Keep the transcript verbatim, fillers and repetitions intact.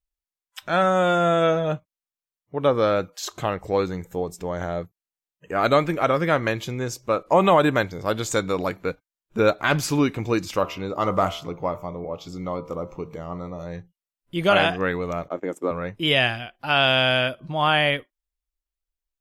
Uh, what other just kind of closing thoughts do I have? Yeah, I don't think I don't think I mentioned this, but oh no, I did mention this. I just said that like the the absolute complete destruction is unabashedly quite fun to watch. Is a note that I put down, and I you gotta I agree with that. I think that's about right. Yeah. Uh, my